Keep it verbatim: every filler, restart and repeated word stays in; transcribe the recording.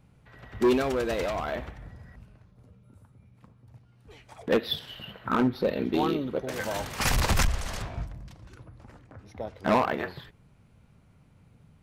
We know where they are. Let's. I'm setting B. One in the pool hall. He's got. Oh, I guess.